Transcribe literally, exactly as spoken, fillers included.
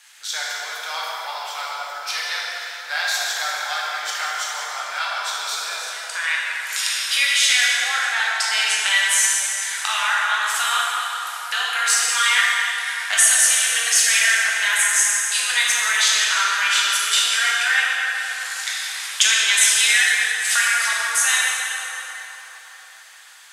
This after liftoff from Wallops Island, Virginia. NASA's got a live news conference going on now. Let's listen in. Time. Here to share more about today's events are on the phone Bill Gerstenmaier, Associate Administrator of NASA's Human Exploration and Operations Mission Directorate. Joining us here, Frank Culbertson,